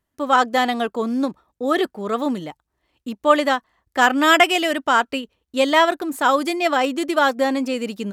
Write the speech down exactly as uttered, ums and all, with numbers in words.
പ്പ് വാഗ്ദാനങ്ങൾക്കൊന്നും ഒരു കുറവുമില്ല. ഇപ്പോൾ ഇതാ കർണാടകയിലെ ഒരു പാർട്ടി എല്ലാവർക്കും സൗജന്യ വൈദ്യുതി വാഗ്ദാനം ചെയ്തിരിക്കുന്നു.